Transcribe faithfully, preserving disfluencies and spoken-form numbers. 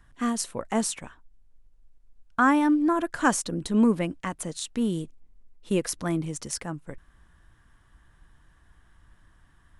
As for Estra, "I am not accustomed to moving at such speed," he explained his discomfort.